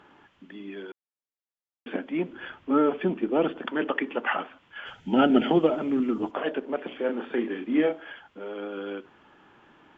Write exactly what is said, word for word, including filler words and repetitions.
بساعتين في انتظار استكمال بقيه الابحاث. مع الملحوظه انه الوقائع تتمثل في ان السيده هذه